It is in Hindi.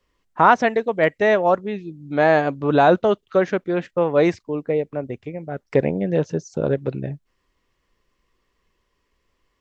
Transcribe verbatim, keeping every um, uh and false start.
हाँ संडे को बैठते हैं, और भी मैं बुला लेता हूँ उत्कर्ष और पीयूष को, वही स्कूल का ही अपना देखेंगे, बात करेंगे जैसे सारे बंदे हैं।